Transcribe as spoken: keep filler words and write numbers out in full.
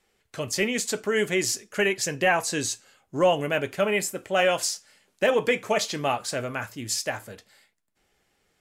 continues to prove his critics and doubters wrong. Remember, coming into the playoffs, there were big question marks over Matthew Stafford.